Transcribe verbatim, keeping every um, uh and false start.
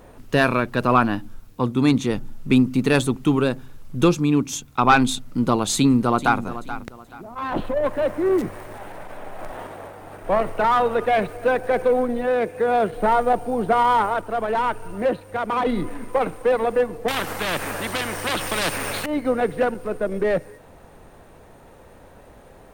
Terra catalana, el diumenge vint-i-tres d'octubre, dos minuts abans de les cinc de la tarda. Ja sóc aquí, per tal d'aquesta Catalunya que s'ha de posar a treballar més que mai per fer-la ben forta i ben pròspera, sigui un exemple també